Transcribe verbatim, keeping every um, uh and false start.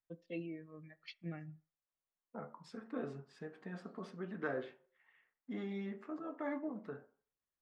outra e eu me acostumando. Ah, com certeza. Sempre tem essa possibilidade. E fazer uma pergunta.